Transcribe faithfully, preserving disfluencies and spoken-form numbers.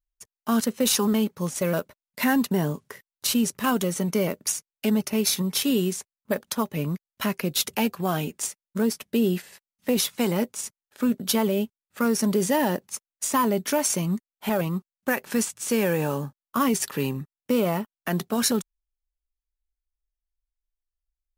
artificial maple syrup, canned milk, cheese powders and dips, imitation cheese, whipped topping, packaged egg whites, roast beef, fish fillets, fruit jelly, frozen desserts, salad dressing, herring, breakfast cereal, ice cream, beer, and bottled